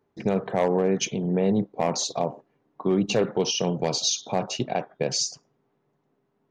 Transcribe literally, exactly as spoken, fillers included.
Signal coverage in many parts of Greater Boston was spotty at best.